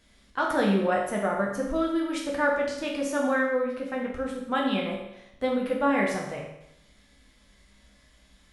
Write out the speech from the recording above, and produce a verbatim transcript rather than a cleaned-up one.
"I'll tell you what," said Robert. "Suppose we wish the carpet to take us somewhere where we could find a purse with money in it. Then we could buy her something."